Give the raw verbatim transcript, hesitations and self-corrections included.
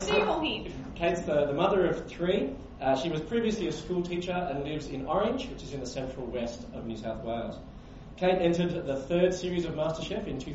Kate's the, the mother of three. Uh, she was previously a school teacher and lives in Orange, which is in the central west of New South Wales. Kate entered the third series of MasterChef in two